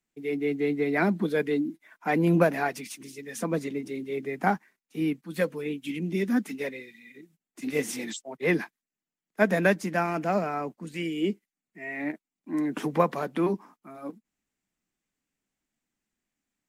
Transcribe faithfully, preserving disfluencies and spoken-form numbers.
이제 이제 이제 양 부자된 아닝바데 아직시디데 삼바질이 이제 이제 다 이 부자 보이 주림데다 된자래 된자지 소래라 다 된다지다 다 구지 에 두바 봐도